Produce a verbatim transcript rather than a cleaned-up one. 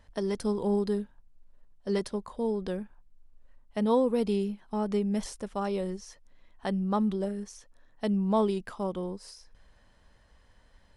a little older, a little colder, and already are they mystifiers, and mumblers, and mollycoddles.